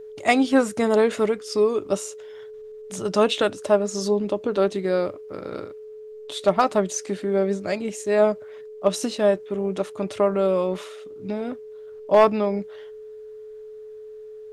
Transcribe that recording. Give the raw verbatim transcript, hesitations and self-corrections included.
Eigentlich ist es generell verrückt so, was Deutschland ist teilweise so ein doppeldeutiger äh, Staat, habe ich das Gefühl, weil wir sind eigentlich sehr auf Sicherheit beruht, auf Kontrolle, auf ne, Ordnung.